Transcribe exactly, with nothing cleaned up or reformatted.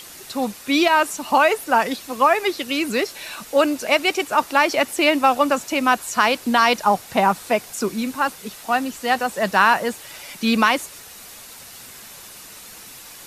Tobias Häusler. Ich freue mich riesig und er wird jetzt auch gleich erzählen, warum das Thema Zeitneid auch perfekt zu ihm passt. Ich freue mich sehr, dass er da ist. Die meisten